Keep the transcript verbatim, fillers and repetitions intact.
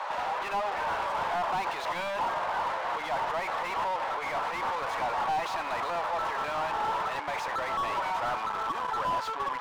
You know, our bank is good. We got great people. We got people that's got a passion. They love what they're doing, and it makes a great team. Traveling to Bluegrass, where we